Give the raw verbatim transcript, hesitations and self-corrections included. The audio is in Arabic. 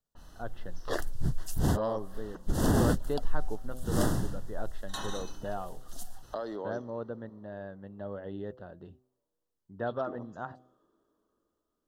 اكشن اه تضحك وفي نفس الوقت يبقى في اكشن كده وبتاع. ايوه فاهم، هو ده من من نوعيتها دي. ده بقى من احسن